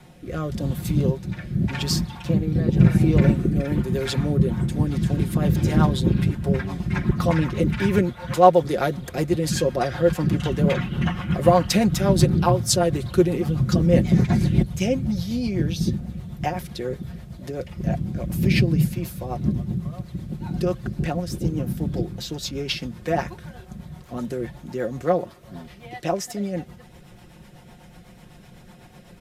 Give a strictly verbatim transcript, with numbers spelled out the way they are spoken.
You're out on the field, you just can't imagine the feeling knowing that there's more than twenty, twenty-five thousand people coming, and even probably, I, I didn't saw, but I heard from people there were around ten thousand outside, they couldn't even come in. ten years after the uh, officially FIFA took Palestinian Football Association back under their umbrella. The Palestinian